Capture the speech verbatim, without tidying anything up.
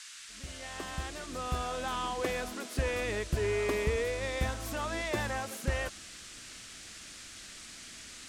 The animal always protected.